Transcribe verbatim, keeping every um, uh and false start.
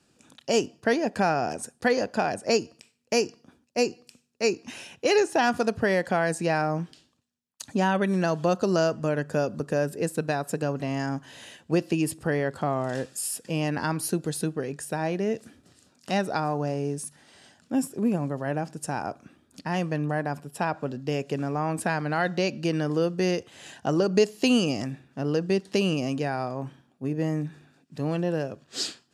Eight, prayer cards, prayer cards. Eight, eight, eight, eight. It is time for the prayer cards, y'all. Y'all already know, buckle up, Buttercup, because it's about to go down with these prayer cards. And I'm super, super excited. As always, let's we're going to go right off the top. I ain't been right off the top of the deck in a long time. And our deck getting a little bit, a little bit thin. A little bit thin, y'all. We've been doing it up.